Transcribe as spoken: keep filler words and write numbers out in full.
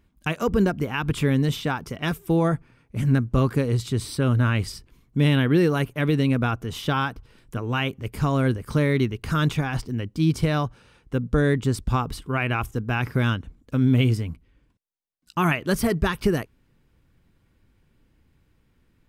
I opened up the aperture in this shot to f four, and the bokeh is just so nice. Man, I really like everything about this shot. The light, the color, the clarity, the contrast, and the detail. The bird just pops right off the background. Amazing. All right, let's head back to that